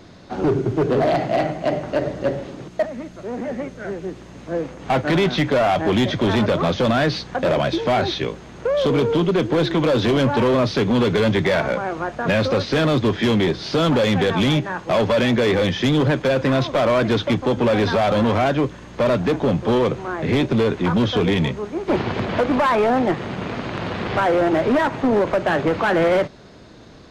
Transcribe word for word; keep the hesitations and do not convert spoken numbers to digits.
A crítica a políticos internacionais era mais fácil, sobretudo depois que o Brasil entrou na Segunda Grande Guerra. Nestas cenas do filme Samba em Berlim, Alvarenga e Ranchinho repetem as paródias que popularizaram no rádio para decompor Hitler e Mussolini. É de Baiana. Baiana. E a sua fantasia, qual é?